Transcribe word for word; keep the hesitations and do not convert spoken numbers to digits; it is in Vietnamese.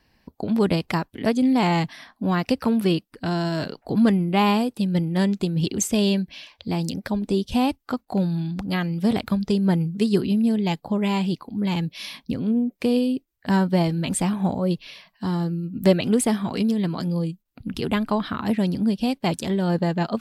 cũng vừa đề cập, đó chính là ngoài cái công việc uh, của mình ra thì mình nên tìm hiểu xem là những công ty khác có cùng ngành với lại công ty mình. Ví dụ giống như là Quora thì cũng làm những cái uh, về mạng xã hội, uh, về mạng lưới xã hội, giống như là mọi người kiểu đăng câu hỏi rồi những người khác vào trả lời và vào